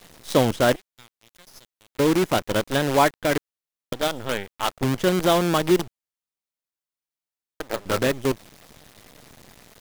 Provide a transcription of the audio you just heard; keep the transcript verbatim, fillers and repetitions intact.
संवसारीक गौरी फातरांतल्यान वाट काडपी नर्मदा न्हंय आकुंचन जावन मागीर धबधब्याक जोडटा.